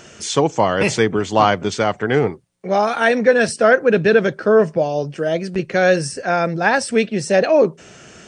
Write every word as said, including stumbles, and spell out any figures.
so far at Sabres Live this afternoon. Well, I'm going to start with a bit of a curveball, Dregs, because um, last week you said, oh,